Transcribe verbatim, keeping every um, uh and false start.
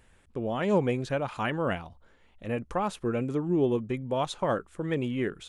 The Wyomings had a high morale and had prospered under the rule of Big Boss Hart for many years.